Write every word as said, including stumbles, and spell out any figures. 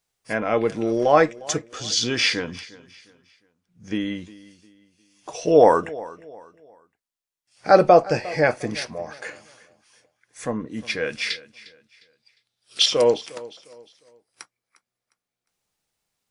And I would like to position the cord at about the half inch mark from each edge. So